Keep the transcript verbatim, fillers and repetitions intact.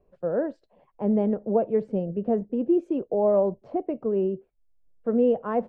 first, and then what you're seeing, because B P C oral typically, for me, I